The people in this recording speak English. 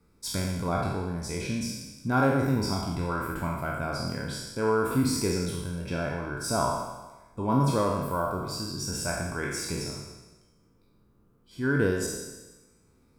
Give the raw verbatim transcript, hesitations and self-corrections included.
spanning galactic organizations, not everything was hunky-dory for twenty-five thousand years. There were a few schisms within the Jedi Order itself. The one that's relevant for our purposes is the Second Great Schism. Here it is.